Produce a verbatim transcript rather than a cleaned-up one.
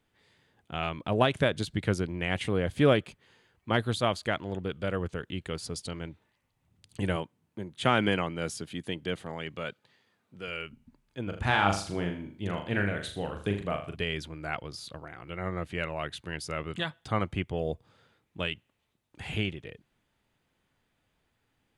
Um, I like that just because it naturally, I feel like Microsoft's gotten a little bit better with their ecosystem, and, you know, and chime in on this if you think differently, but the, in the past when, you know, Internet Explorer, think about the days when that was around. And I don't know if you had a lot of experience with that, but yeah. a ton of people like hated it.